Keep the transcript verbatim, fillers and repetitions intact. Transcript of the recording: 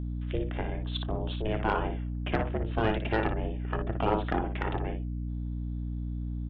VPAG schools nearby, Kelvinside Academy and the Glasgow Academy.